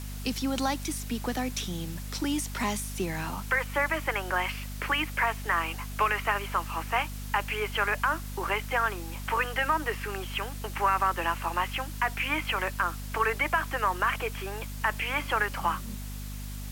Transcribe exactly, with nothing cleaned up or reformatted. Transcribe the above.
If you would like to speak with our team, please press zero. For service in English, please press nine. Pour le service en français, appuyez sur le un ou restez en ligne. Pour une demande de soumission ou pour avoir de l'information, appuyez sur le un. Pour le département marketing, appuyez sur le trois.